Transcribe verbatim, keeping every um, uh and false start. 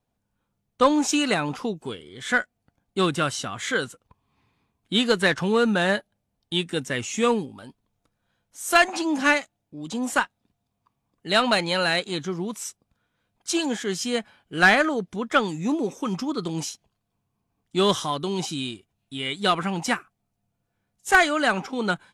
东西两处鬼市又叫小市子，一个在崇文门，一个在宣武门。三经开，五经散，两百年来一直如此，尽是些来路不正、鱼目混珠的东西，有好东西也要不上价。再有两处呢，